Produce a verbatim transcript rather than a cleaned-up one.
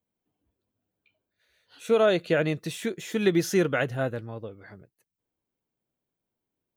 شو رايك يعني انت شو شو اللي بيصير بعد هذا الموضوع محمد؟